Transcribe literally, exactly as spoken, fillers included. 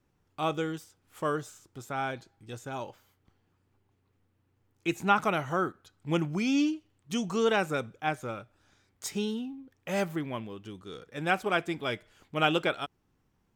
others first besides yourself. It's not going to hurt. When we do good as a as a team, everyone will do good. And that's what I think, like, when I look at